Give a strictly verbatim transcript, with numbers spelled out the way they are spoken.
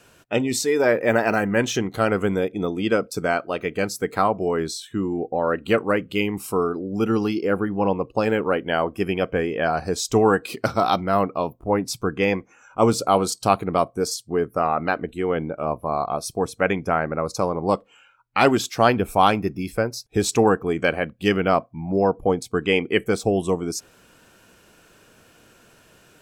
And you say that, and, and I mentioned kind of in the in the lead up to that, like against the Cowboys, who are a get right game for literally everyone on the planet right now, giving up a, a historic amount of points per game. I was I was talking about this with uh, Matt McEwen of uh, Sports Betting Time, and I was telling him, look, I was trying to find a defense historically that had given up more points per game if this holds over this.